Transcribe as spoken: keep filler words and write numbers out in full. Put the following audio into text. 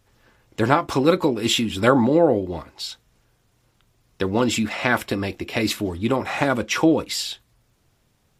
They're not political issues. They're moral ones. They're ones you have to make the case for. You don't have a choice.